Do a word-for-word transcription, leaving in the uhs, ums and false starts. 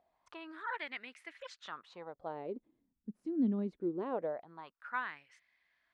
It's getting hot and it makes the fish jump, she replied. But soon the noise grew louder and like cries.